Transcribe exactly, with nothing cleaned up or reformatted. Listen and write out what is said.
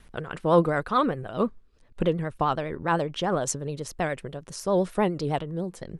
Not vulgar or common, though, put in her father, rather jealous of any disparagement of the sole friend he had in Milton.